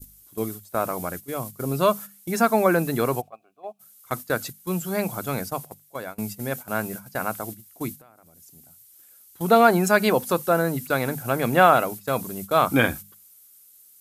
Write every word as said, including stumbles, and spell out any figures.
부독의 소치다라고 말했고요. 그러면서 이 사건 관련된 여러 법관들도 각자 직분 수행 과정에서 법과 양심에 반하는 일을 하지 않았다고 믿고 있다라고 말했습니다. 부당한 인사 개입 없었다는 입장에는 변함이 없냐라고 기자가 물으니까 네.